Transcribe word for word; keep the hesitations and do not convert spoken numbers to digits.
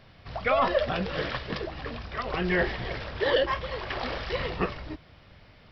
Go under. Go under.